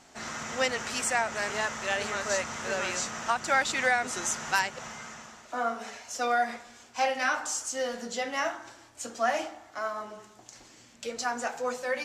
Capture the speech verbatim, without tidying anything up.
Win and peace out then. Yep, get out of here quick. I love you. Off to our shoot around. Bye. Um, so we're heading out to the gym now to play. Um, game time's at four thirty.